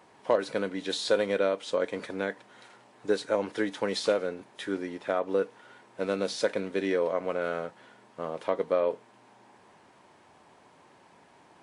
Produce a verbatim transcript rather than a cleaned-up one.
part is going to be just setting it up so I can connect this Elm three twenty-seven to the tablet, and then the second video I'm going to uh, talk about